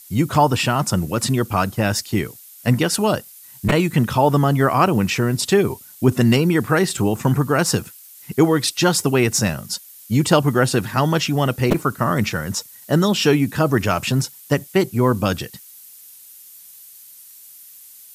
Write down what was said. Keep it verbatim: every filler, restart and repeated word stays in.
You call the shots on what's in your podcast queue. And guess what? Now you can call them on your auto insurance too with the Name Your Price tool from Progressive. It works just the way it sounds. You tell Progressive how much you want to pay for car insurance, and they'll show you coverage options that fit your budget.